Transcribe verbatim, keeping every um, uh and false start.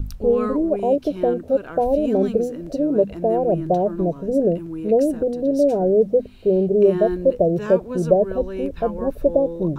Or we can put our feelings into it, and then we internalize it, and we accept it as true. And that was a really powerful